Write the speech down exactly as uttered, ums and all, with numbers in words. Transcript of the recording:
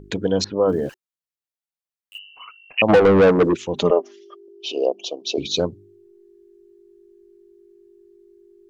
Tipines var ya. Ama onun yanında bir fotoğraf şey yapacağım, çekeceğim.